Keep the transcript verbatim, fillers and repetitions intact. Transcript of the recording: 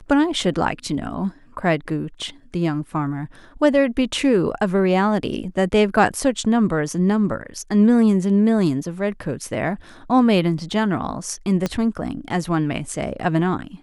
"But I should like to know," cried Gooch, the young farmer, "whether it be true of a reality that they've got such numbers and numbers, and millions and millions of redcoats there, all made into generals, in the twinkling, as one may say, of an eye."